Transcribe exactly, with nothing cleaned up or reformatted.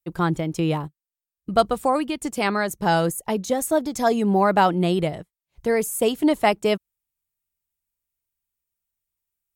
content to you. But before we get to Tamara's posts, I'd just love to tell you more about Native. They're a safe and effective